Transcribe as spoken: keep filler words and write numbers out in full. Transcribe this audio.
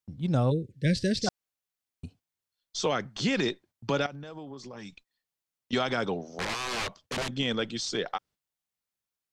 You know, that's that's not. So I get it, but I never was like, yo, I gotta go rob again. Like you said, I